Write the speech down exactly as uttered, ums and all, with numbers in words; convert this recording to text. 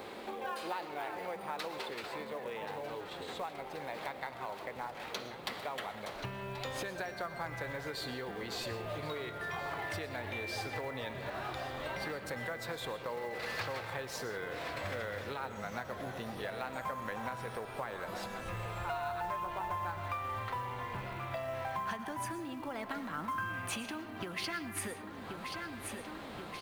烂了，因为它漏水，所以说我算了进来，刚刚好跟它到完了。现在状况真的是需要维修，因为建了也十多年，这个整个厕所都都开始呃烂了，那个屋顶也烂，那个门那些都坏了。啊，没有帮得上。很多村民过来帮忙，其中有上次，有上次。